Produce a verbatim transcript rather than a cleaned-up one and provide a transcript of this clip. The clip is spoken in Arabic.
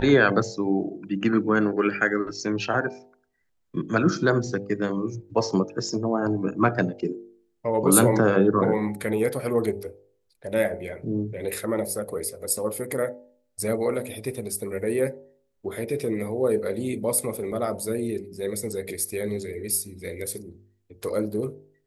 سريع بس وبيجيب اجوان وكل حاجة، بس مش عارف، ملوش لمسة كده، ملوش بصمة، تحس ان هو يعني مكنة كده. هو ولا بص، هو انت ايه هو رأيك؟ امكانياته حلوه جدا كلاعب يعني، مم. يعني الخامه نفسها كويسه، بس هو الفكره زي ما بقول لك حته الاستمراريه، وحته ان هو يبقى ليه بصمه في الملعب، زي زي مثلا زي كريستيانو، زي ميسي، زي الناس ال- التقال دول.